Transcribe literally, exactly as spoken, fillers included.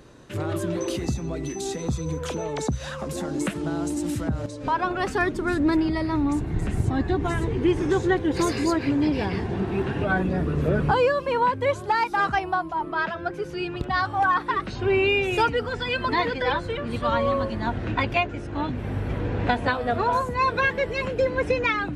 Parang Resorts World Manila lang, oh. Oh, ito parang, this looks like Resorts World Manila. Ayun, may water slide. Okay, ma'am, parang magsiswimming na ako, ah. Sweet. Sabi ko sa'yo, mag-ano tayo swim. Hindi pa kaya mag-enough. I can't, it's cold. Kasaw lang. Oo nga, bakit nga hindi mo sinabi?